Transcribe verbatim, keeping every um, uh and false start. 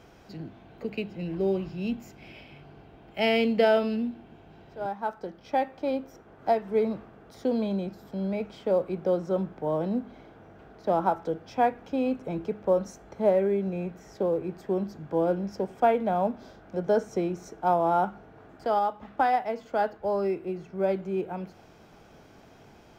to cook it in low heat. And um so I have to check it every two minutes to make sure it doesn't burn. So I have to check it and keep on stirring it so it won't burn. So fine, now this is our so our papaya extract oil is ready. I'm